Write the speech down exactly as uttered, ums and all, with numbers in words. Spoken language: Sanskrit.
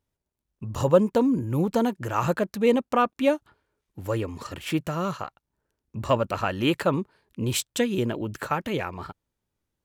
भवन्तं नूतनग्राहकत्वेन प्राप्य वयं हर्षिताः, भवतः लेखं निश्चयेन उद्घाटयामः।